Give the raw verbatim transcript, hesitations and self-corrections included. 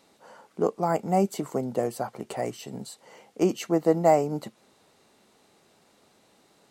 look like native Windows applications, each with a named